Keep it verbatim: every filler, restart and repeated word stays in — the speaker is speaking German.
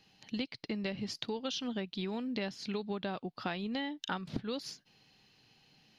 liegt in der historischen Region der Sloboda Ukraine am Fluss